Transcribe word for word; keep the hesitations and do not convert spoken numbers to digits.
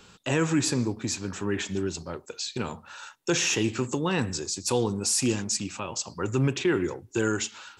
every single piece of information there is about this. You know, the shape of the lenses, it's all in the C N C file somewhere. The material, there's